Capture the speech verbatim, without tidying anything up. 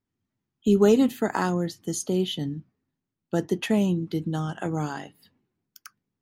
He waited for hours at the station, but the train did not arrive.